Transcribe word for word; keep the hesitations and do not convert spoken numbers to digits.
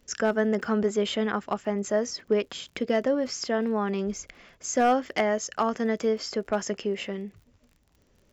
govern the composition of offences which, together with stern warnings, serve as alternatives to prosecution.